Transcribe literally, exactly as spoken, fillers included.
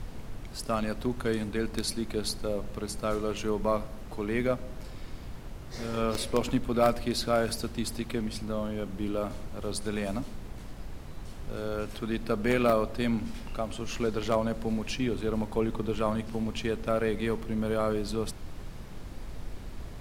stanja tukaj in del te slike sta predstavila že oba kolega. Splošni podatki izhajajo iz statistike, mislim, da vam je bila razdeljena. Tudi tabela o tem, kam so šle državne pomoči oziroma koliko državnih pomoči je ta regija v primerjavi z